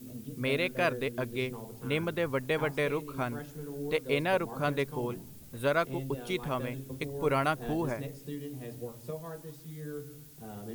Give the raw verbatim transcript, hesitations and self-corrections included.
ਮੇਰੇ ਘਰ ਦੇ ਅੱਗੇ ਨਿੰਮ ਦੇ ਵੱਡੇ ਵੱਡੇ ਰੁੱਖ ਹਨ, ਤੇ ਇਹਨਾਂ ਰੁੱਖਾਂ ਦੇ ਕੋਲ ਜ਼ਰਾ ਕੁ ਉੱਚੀ ਥਾਵੇਂ ਇੱਕ ਪੁਰਾਣਾ ਖੂਹ ਹੈ.